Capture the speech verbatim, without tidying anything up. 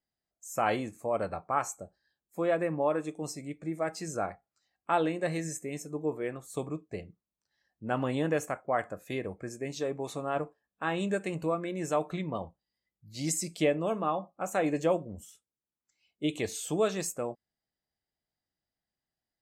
Sair fora da pasta foi a demora de conseguir privatizar, além da resistência do governo sobre o tema. Na manhã desta quarta-feira, o presidente Jair Bolsonaro ainda tentou amenizar o climão. Disse que é normal a saída de alguns e que sua gestão